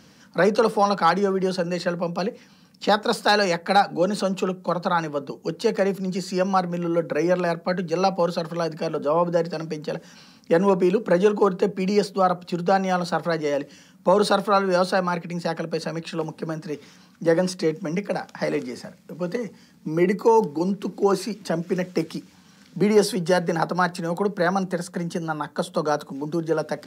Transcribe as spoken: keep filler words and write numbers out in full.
రైతుల ఫోన్లకు audio video సందేశాలు పంపాలి. క్షేత్రస్థాయిలో ఎక్కడ గోనె సంచులకు కొరత రానివ్వద్దు. వచ్చే ఖరీఫ్ నుంచి సీఎంఆర్ మిల్లుల్లో డ్రైయర్ల ఏర్పాటు. జిల్లా పౌర సరఫరాల అధికారులు జవాబుదారీతనం పెంచాలి. ఎన్ఓపీలు ప్రజలు కోరితే పీడీఎస్ ద్వారా చిరుధాన్యాలను సరఫరా చేయాలి. పౌర సరఫరాలు వ్యవసాయ మార్కెటింగ్ శాఖలపై సమీక్షలో ముఖ్యమంత్రి జగన్ స్టేట్మెంట్ ఇక్కడ హైలైట్ చేశారు. లేకపోతే మెడికో గొంతు కోసి చంపిన టెకి బీడీఎస్ విద్యార్థిని హతమార్చిన యువకుడు ప్రేమను తిరస్కరించిందన్న అక్కస్తో ఘాతుకు. గుంటూరు జిల్లా